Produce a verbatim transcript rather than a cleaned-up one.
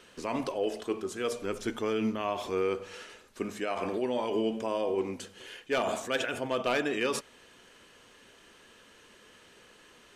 Gesamtauftritt des ersten F C Köln nach äh, fünf Jahren ohne Europa. Und ja, vielleicht einfach mal deine erste